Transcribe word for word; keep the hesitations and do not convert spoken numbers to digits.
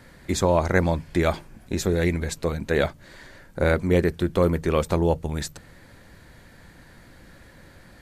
isoa remonttia, isoja investointeja, mietitty toimitiloista luopumista.